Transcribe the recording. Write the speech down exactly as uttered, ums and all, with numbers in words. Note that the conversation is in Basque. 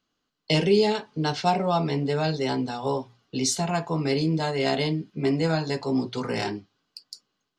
Herria Nafarroa mendebaldean dago, Lizarrako merindadearen mendebaldeko muturrean.